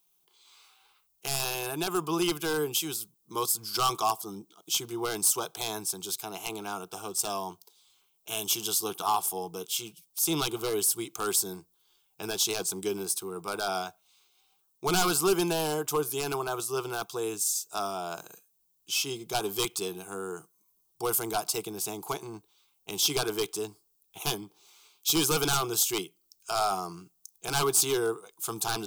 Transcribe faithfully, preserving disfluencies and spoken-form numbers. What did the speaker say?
And I never believed her, and she was most drunk often. She'd be wearing sweatpants and just kind of hanging out at the hotel, and she just looked awful, but she seemed like a very sweet person, and that she had some goodness to her. But uh, when I was living there, towards the end of when I was living in that place, uh, she got evicted. Her boyfriend got taken to San Quentin, and she got evicted, and she was living out on the street. Um, and I would see her from time to